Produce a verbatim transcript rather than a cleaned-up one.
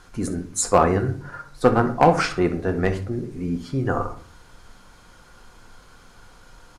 diesen zweien, sondern aufstrebenden Mächten wie China.